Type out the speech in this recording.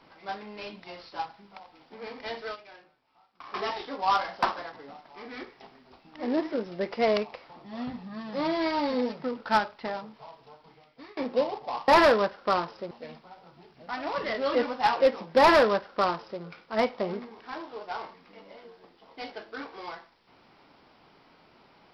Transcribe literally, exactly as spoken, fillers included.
lemonade juice stuff. Mm-hmm. And it's really good. With extra water, so it's better for you. Mm-hmm. And this is the cake. Mm-hmm. Mmm. Fruit cocktail. Mmm. Good with frosting. Better with frosting. I know it is. It's, really without it's better with frosting, I think. Kind of without. It is. Tastes the fruit more.